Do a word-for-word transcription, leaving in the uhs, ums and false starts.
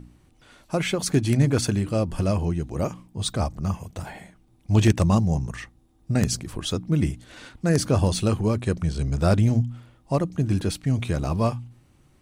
ہر شخص کے جینے کا سلیقہ بھلا ہو یا برا اس کا اپنا ہوتا ہے۔ مجھے تمام عمر نہ اس کی فرصت ملی نہ اس کا حوصلہ ہوا کہ اپنی ذمہ داریوں اور اپنی دلچسپیوں کے علاوہ